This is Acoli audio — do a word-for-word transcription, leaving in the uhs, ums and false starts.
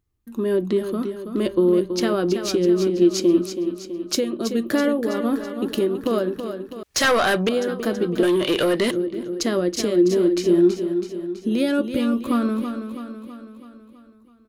me odiko me o cawa abicel odiechieng. Ceng obi kato woko i kin pol cawa abiro ka bi donyo i ode cawa acel me otieno. Liero piny kono